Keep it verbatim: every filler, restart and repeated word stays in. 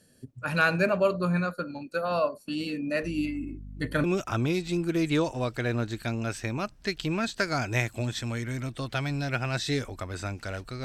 احنا عندنا برضو هنا في المنطقة في نادي بيتكلم. アメージングレディオお別れの時間が迫ってきましたがね、今週もいろいろとためになる話、岡部さんから伺